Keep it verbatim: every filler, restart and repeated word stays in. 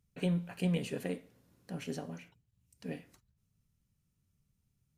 可以可以免学费到实习小巴士，对。